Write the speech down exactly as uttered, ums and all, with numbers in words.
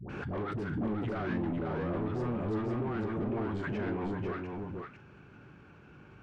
Але ж не ідеальні, але нормально, звичайно, звичайно.